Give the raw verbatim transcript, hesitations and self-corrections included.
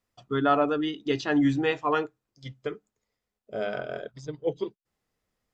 Böyle arada bir geçen yüzmeye falan gittim. Ee, bizim okul